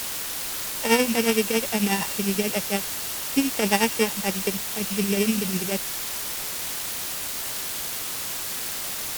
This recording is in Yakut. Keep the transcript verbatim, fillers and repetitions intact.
Ол бэлэригэр эмээхсинигэр этэр ким садаҕа суох бардым, өйдүллэрин билбитэр